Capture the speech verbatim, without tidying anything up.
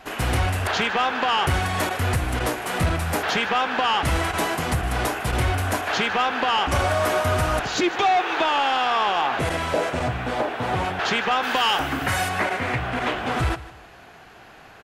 Chibamba. Chibamba. Chibamba. Chibamba. Chibamba.